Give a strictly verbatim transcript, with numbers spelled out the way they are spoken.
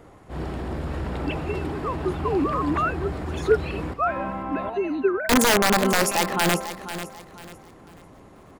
Are one of the most iconic, iconic, iconic